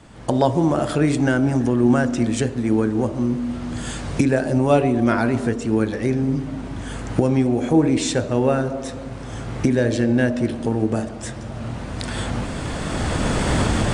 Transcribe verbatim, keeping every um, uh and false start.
اللهم أخرجنا من ظلمات الجهل والوهم إلى أنوار المعرفة والعلم، ومن وحول الشهوات إلى جنات القربات.